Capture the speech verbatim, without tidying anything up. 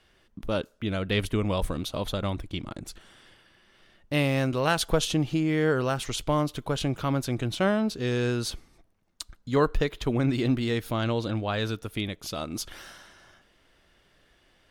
But, you know, Dave's doing well for himself, so I don't think he minds. And the last question here, or last response to question, comments, and concerns is your pick to win the N B A Finals, and why is it the Phoenix Suns?